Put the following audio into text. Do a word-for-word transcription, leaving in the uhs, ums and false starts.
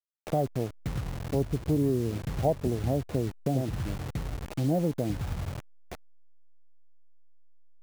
cycle or to put a couple of household stamps and everything.